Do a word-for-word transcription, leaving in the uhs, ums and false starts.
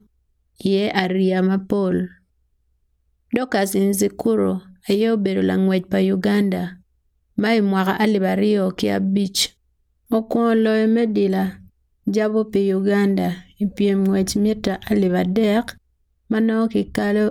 iye ariya mapol. Dorcas Nzikuro aye obedo lang'wec pa Uganda ma i mwaka alip aryo ki abic okwongo loyo medal jabu pi Uganda i piem ng'wec mita alip adek ma nongo kikalo